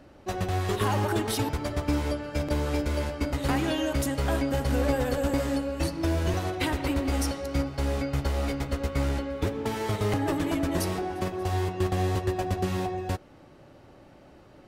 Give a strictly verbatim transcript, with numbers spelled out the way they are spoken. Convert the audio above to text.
How could you? How you looked at other girls, happiness and loneliness.